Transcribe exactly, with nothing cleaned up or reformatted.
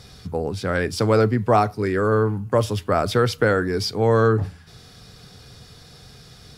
vegetables, right? So whether it be broccoli or Brussels sprouts or asparagus or